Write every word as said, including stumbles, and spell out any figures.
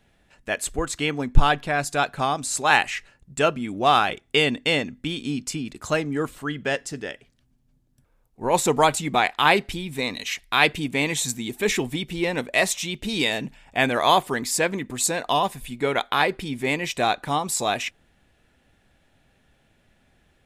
That's sportsgamblingpodcast.com slash W Y N N B E T to claim your free bet today. We're also brought to you by IPVanish. IPVanish is the official V P N of S G P N, and they're offering seventy percent off if you go to ipvanish.com slash